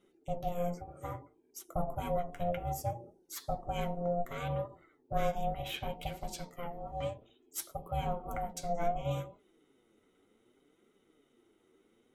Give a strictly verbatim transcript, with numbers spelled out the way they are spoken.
ya sikukuu ya Mapinduzi, sikukuu ya Muungano, maadhimisho ya kifo cha Karume, sikukuu ya uhuru wa Tanzania,